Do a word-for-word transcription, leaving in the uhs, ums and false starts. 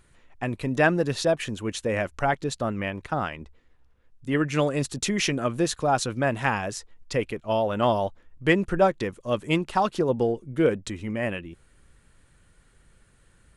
and condemn the deceptions which they have practiced on mankind. The original institution of this class of men has, take it all in all, been productive of incalculable good to humanity.